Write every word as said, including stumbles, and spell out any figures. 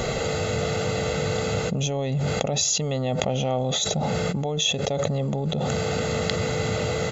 Джой, прости меня, пожалуйста. Больше так не буду.